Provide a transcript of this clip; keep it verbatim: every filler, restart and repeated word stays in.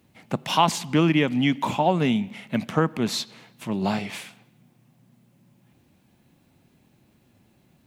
the possibility of new calling and purpose for life.